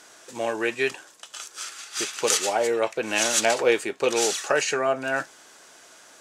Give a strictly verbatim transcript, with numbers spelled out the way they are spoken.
more rigid, just put a wire up in there, and that way if you put a little pressure on there,